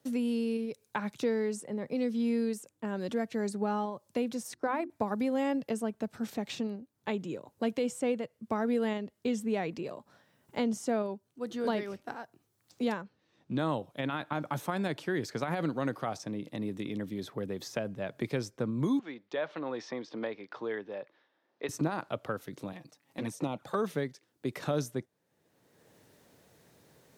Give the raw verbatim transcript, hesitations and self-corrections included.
the actors in their interviews, um, the director as well, they've described Barbieland as like the perfection ideal. Like they say that Barbieland is the ideal. And so... Would you like, agree with that? Yeah. No. And I, I find that curious because I haven't run across any, any of the interviews where they've said that, because the movie definitely seems to make it clear that it's not a perfect land. And it's not perfect because the